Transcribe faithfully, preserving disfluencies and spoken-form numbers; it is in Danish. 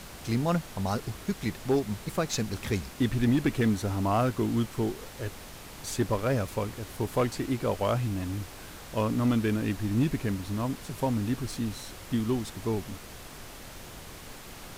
Glimrende og meget uhyggeligt våben i for eksempel krig. Epidemibekæmpelse har meget gået ud på at separere folk, at få folk til ikke at røre hinanden. Og når man vender epidemibekæmpelsen om, så får man lige præcis biologiske våben.